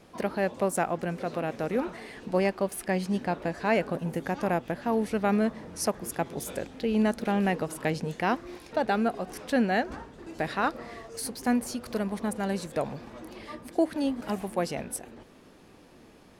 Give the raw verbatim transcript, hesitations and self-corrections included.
Trochę poza obręb laboratorium, bo jako wskaźnika pH, jako indykatora pH używamy soku z kapusty, czyli naturalnego wskaźnika. Badamy odczyny pH substancji, które można znaleźć w domu, w kuchni albo w łazience.